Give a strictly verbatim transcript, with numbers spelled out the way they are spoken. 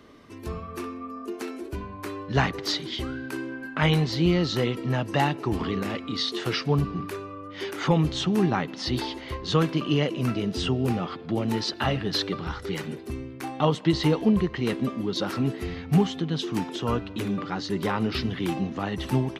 Leipzig. Ein sehr seltener Berggorilla ist verschwunden. Vom Zoo Leipzig sollte er in den Zoo nach Buenos Aires gebracht werden. Aus bisher ungeklärten Ursachen musste das Flugzeug im brasilianischen Regenwald notlanden.